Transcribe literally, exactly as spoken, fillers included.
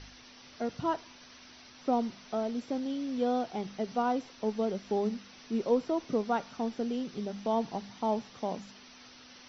apart from a listening ear and advice over the phone we also provide counselling in the form of house calls